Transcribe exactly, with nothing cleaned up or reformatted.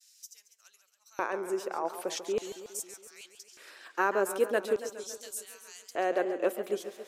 an sich auch verstehen. Aber es geht natürlich nicht, äh, dann öffentlich